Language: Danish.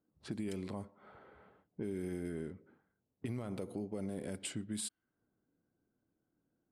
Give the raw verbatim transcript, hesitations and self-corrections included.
til de ældre. Øh, indvandrergrupperne er typisk